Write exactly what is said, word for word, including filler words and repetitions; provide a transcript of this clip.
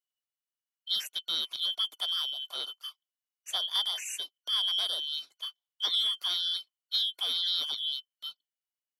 Used to be the Electrolyte Group. Some other sick paramedics.